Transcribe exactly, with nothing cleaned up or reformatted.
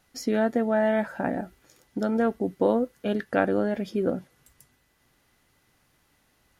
Ciudad de Guadalajara, donde ocupó el cargo de regidor.